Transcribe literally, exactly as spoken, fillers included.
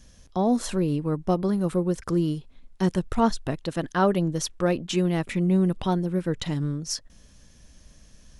All three were bubbling over with glee at the prospect of an outing this bright June afternoon upon the River Thames.